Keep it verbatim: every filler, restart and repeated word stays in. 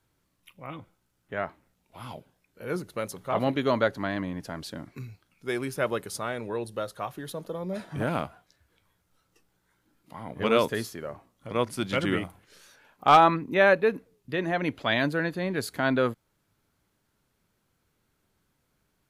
Wow. Yeah. Wow. That is expensive coffee. I won't be going back to Miami anytime soon. Do they at least have like a sign, world's best coffee or something on there? Yeah. Wow. It what was else? Tasty though. What else did you Better do? Be. Um, yeah, didn't didn't have any plans or anything. Just kind of